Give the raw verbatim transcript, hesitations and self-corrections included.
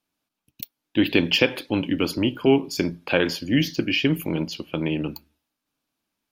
Durch den Chat und übers Mikro sind teils wüste Beschimpfungen zu vernehmen.